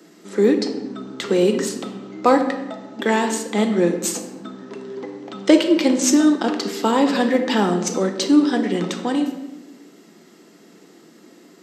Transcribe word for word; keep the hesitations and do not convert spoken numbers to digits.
fruit, twigs, bark, grass, and roots. They can consume up to five hundred pounds or two hundred twenty